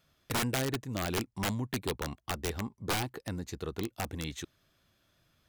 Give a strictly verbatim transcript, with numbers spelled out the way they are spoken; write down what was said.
രണ്ടായിരത്തിനാലിൽ മമ്മൂട്ടിക്കൊപ്പം അദ്ദേഹം ബ്ലാക്ക് എന്ന ചിത്രത്തിൽ അഭിനയിച്ചു.